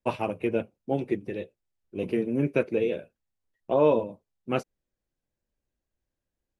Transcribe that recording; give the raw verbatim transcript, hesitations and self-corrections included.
صحراء كده ممكن تلاقي، لكن ان انت تلاقيها. اه مثلا.